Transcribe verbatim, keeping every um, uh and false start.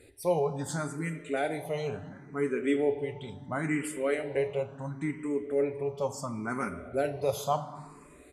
So this has been clarified by the D O P T by its O M dated twenty-two twelve two thousand eleven that the sum